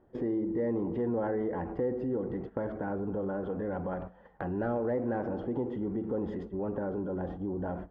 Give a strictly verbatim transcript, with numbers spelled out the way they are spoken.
say then in January at thirty or thirty-five thousand dollars or thereabout, and now right now as I'm speaking to you, Bitcoin is sixty-one thousand dollars, you would have